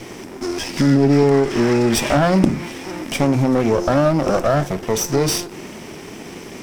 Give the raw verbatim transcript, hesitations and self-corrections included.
Video is on. Turn the camera to on or off. I press this.